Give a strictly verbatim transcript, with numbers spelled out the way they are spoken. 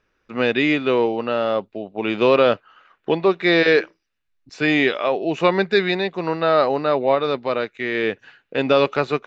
esmeril o una pu- pulidora. Punto que sí, ah, usualmente viene con una, una guarda para que en dado caso